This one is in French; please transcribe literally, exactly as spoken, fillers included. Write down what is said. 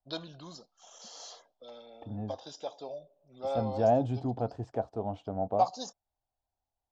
deux mille douze. Euh, Patrice Carteron. Ouais, ça me dit ouais, rien du tout, Patrice Carteron, je te mens pas. Patrice